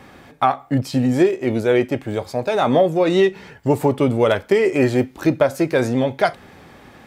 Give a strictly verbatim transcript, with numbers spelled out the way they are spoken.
à utiliser et vous avez été plusieurs centaines à m'envoyer vos photos de Voie lactée et j'ai passé quasiment quatre